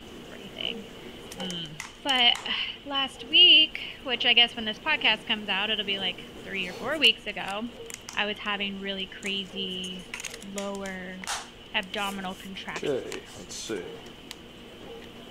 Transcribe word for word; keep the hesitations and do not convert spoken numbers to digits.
or anything. Mm. But last week, which I guess when this podcast comes out, it'll be like three or four weeks ago, I was having really crazy lower abdominal contractions. Okay, let's see.